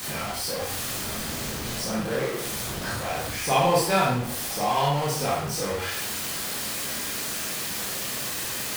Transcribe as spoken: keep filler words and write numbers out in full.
Yeah, so it's not great, but it's almost done. It's almost done. So